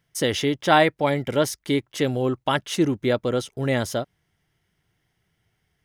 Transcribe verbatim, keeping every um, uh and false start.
Sachet चाय point rusk cake चें मोल पांचशीं रुपयां परस उणें आसा?